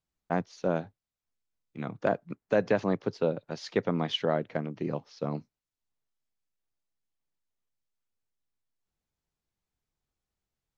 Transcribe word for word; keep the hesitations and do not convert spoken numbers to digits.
that's uh, you know, that that definitely puts a, a skip in my stride kind of deal. So.